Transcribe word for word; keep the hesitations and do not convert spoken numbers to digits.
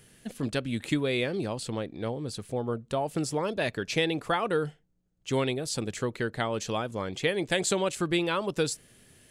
From W Q A M, you also might know him as a former Dolphins linebacker. Channing Crowder joining us on the Trocaire College Live Line. Channing, thanks so much for being on with us.